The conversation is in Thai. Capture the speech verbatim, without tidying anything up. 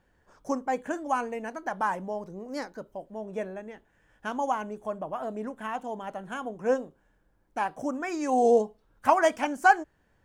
คุณไปครึ่งวันเลยนะตั้งแต่บ่ายโมงถึงเนี่ยเกือบหกโมงเย็นแล้วเนี่ยฮะเมื่อวานมีคนบอกว่าเออมีลูกค้าโทรมาตอนห้าโมงครึ่งแต่คุณไม่อยู่เขาเลยแคนเซิล